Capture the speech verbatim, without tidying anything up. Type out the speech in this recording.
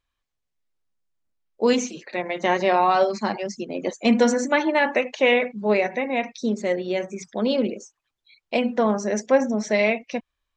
Uy, sí, créeme, ya llevaba dos años sin ellas. Entonces, imagínate que voy a tener quince días disponibles. Entonces, pues no sé qué